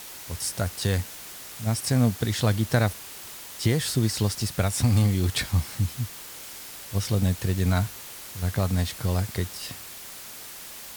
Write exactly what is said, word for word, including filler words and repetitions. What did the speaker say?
v podstate na scénu prišla gitara tiež v súvislosti s pracovným výučom. V poslednej triede na základnej škole, keď